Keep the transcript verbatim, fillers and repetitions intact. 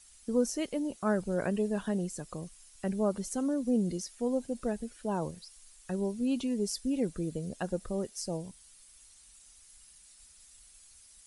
We will sit in the arbor under the honeysuckle, and while the summer wind is full of the breath of flowers, I will read you the sweeter breathing of a poet's soul.